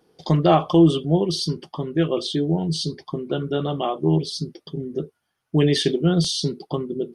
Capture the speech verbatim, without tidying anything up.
Ṭṭqen-d aɛeqqa n uzemmur, sneṭqen-d iɣersiwen, sneṭqen-d amdan ameɛdur, sneṭqen-d win iselben, sneṭqen-d medden.